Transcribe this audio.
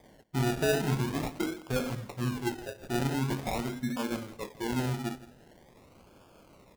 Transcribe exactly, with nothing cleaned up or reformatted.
Die Reformen Berichte der Interpretationen des Tages die Organisationen